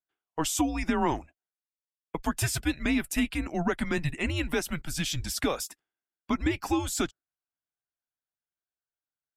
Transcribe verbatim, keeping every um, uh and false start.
are solely their own. A participant may have taken or recommended any investment position discussed, but may close such